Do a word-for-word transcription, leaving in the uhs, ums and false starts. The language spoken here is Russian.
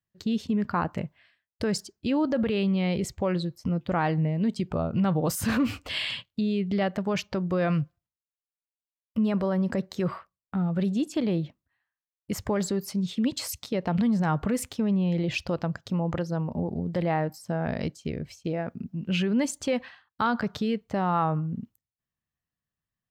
какие химикаты. То есть и удобрения используются натуральные, ну типа навоз. И для того, чтобы не было никаких а, вредителей, используются не химические, там, ну не знаю, опрыскивание или что там, каким образом удаляются эти все живности, а какие-то